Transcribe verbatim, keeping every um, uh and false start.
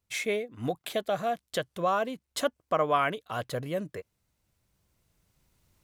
देशे मुख्यतः चत्वारि छत्पर्वाणि आचर्यन्ते।